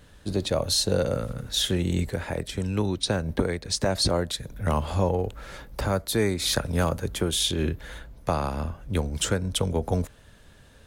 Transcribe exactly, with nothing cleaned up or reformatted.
的角色是一个海军陆战队的 Staff Sergeant， 然后他最想要的就是把咏春中国功夫